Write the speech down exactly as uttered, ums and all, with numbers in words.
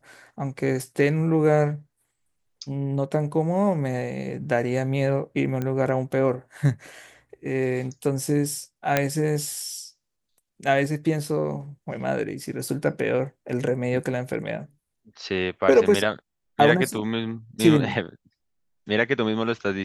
Aunque esté en un lugar no tan cómodo, me daría miedo irme a un lugar aún peor. Eh, entonces, a veces, a veces pienso, "Jue madre, y si resulta peor el remedio que la enfermedad". Sí, Pero parce, pues, mira, mira aún que así, tú mismo, sí, mismo- dime. mira que tú mismo lo estás